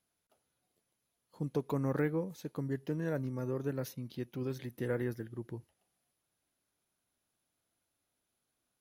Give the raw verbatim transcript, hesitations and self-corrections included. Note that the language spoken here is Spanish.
Junto con Orrego se convirtió en el animador de las inquietudes literarias del grupo.